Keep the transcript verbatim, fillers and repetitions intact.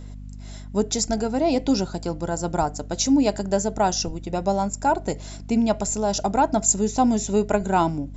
Вот, честно говоря, я тоже хотел бы разобраться, почему я, когда запрашиваю у тебя баланс карты, ты меня посылаешь обратно в свою самую свою программу.